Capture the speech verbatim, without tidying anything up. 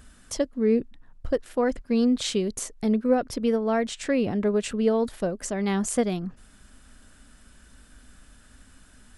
took root, put forth green shoots, and grew up to be the large tree under which we old folks are now sitting.